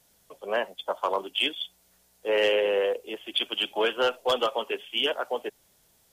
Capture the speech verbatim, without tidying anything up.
né, a gente está falando disso, é, esse tipo de coisa, quando acontecia, acontecia